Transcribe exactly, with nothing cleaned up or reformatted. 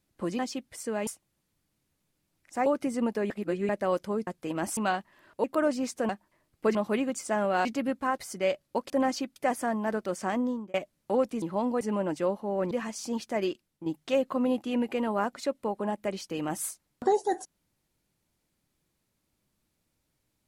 ポジシップスはサイオーティズムという言い方を問いたっています。今、オイコロジストなポジの堀口さんはポジティブパープスでオキトナシピタさんなどとさんにんでオーティズム日本語イズムの情報を発信したり、日系コミュニティ向けのワークショップを行ったりしています。私たち